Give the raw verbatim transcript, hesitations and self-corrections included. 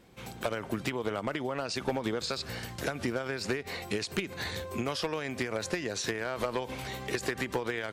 para el cultivo de la marihuana, así como diversas cantidades de speed. No solo en Tierra Estella se ha dado este tipo de